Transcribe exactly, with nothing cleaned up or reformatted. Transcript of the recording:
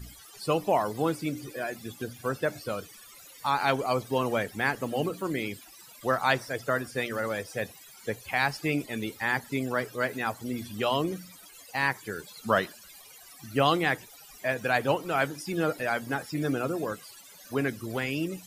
so far, we've only seen uh, just this first episode. I, I, I was blown away. Matt, the moment for me where I, I started saying it right away, I said the casting and the acting right right now from these young actors, right? Young actors uh, that I don't know. I haven't seen. Uh, I've not seen them in other works. When Egwene